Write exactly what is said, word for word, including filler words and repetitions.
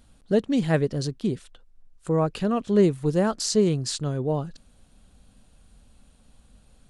Let me have it as a gift, for I cannot live without seeing Snow White."